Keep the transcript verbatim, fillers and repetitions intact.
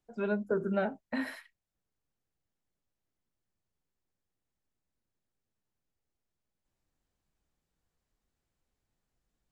bunun tadına.